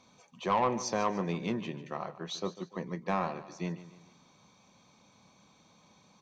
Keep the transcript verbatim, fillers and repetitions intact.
John Salmon, the engine driver, subsequently died of his injuries.